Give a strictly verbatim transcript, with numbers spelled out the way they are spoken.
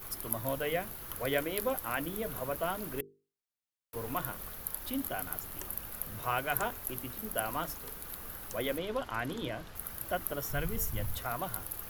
अस्तु महोदय, वयमेव आनीय भवतां गृहे कुर्मः, चिन्ता नास्ति। भागः इति चिन्ता मास्तु, वयमेव आनीय तत्र सर्विस् यच्छामः।